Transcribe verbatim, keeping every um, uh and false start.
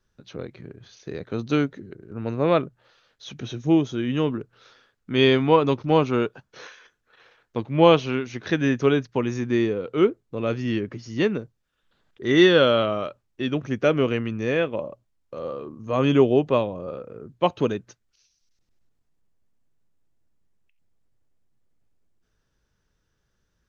Tu vois, que c'est à cause d'eux que le monde va mal. C'est c'est faux, c'est ignoble. Mais moi, donc moi, je, donc moi, je, je crée des toilettes pour les aider euh, eux dans la vie euh, quotidienne. Et euh, et donc l'État me rémunère euh, vingt mille euros par euh, par toilette.